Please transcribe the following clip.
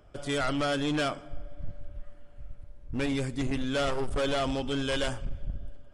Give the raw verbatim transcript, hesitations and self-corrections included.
أعمالنا من يهده الله فلا مضل له